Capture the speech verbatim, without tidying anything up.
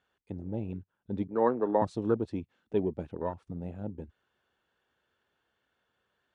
In the main, and ignoring the loss of liberty, they were better off than they had been.